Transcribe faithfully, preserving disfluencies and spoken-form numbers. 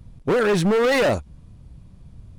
Where is Maria?